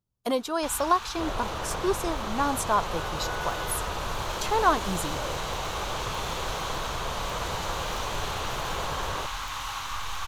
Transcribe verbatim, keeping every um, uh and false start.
and enjoy a selection of exclusive non-stop vacation flights. Turn on Easy Mode.